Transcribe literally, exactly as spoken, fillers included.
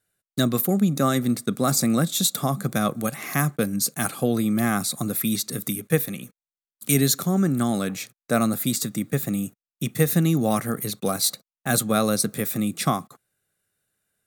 Now, before we dive into the blessing, let's just talk about what happens at Holy Mass on the Feast of the Epiphany. It is common knowledge that on the Feast of the Epiphany, Epiphany water is blessed, as well as Epiphany chalk.